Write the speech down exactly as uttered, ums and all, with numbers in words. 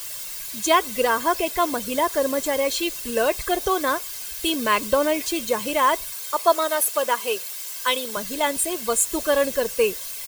ज्यात ग्राहक एका महिला कर्मचाऱ्याशी फ्लर्ट करतो ना, ती मॅकडॉनल्डची जाहिरात अपमानास्पद आहे आणि महिलांचे वस्तुकरण करते.